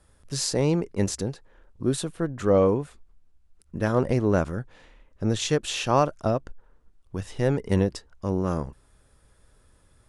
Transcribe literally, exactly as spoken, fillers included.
The same instant, Lucifer drove down a lever, and the ship shot up with him in it alone.